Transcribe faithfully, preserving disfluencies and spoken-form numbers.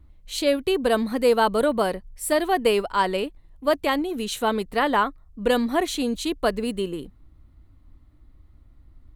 शेवटी ब्रह्मदेवाबरोबर सर्व देव आले व त्यांनी विश्वामित्राला ब्रह्मर्षींची पदवी दिली.